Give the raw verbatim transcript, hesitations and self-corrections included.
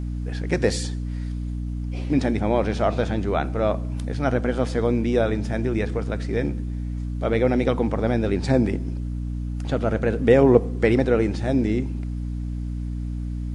Aquest és un incendi famós, és Horta de Sant Joan, però és una represa el segon dia de l'incendi, el dia després de l'accident, per veure una mica el comportament de l'incendi. Veu el perímetre de l'incendi,